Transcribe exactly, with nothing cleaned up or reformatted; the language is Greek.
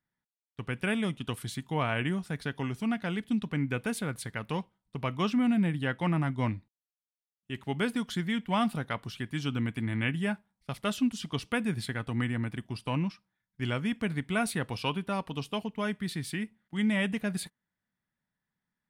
Το πετρέλαιο και το φυσικό αέριο θα εξακολουθούν να καλύπτουν το πενήντα τέσσερα τοις εκατό των παγκόσμιων ενεργειακών αναγκών. Οι εκπομπές διοξιδίου του άνθρακα που σχετίζονται με την ενέργεια θα φτάσουν τους είκοσι πέντε δισεκατομμύρια μετρικούς τόνους, δηλαδή υπερδιπλάσια ποσότητα από το στόχο του άι πι σι σι που είναι έντεκα δισεκατομμύρια.